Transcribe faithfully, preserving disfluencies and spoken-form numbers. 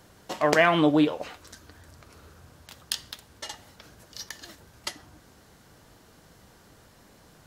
around the wheel.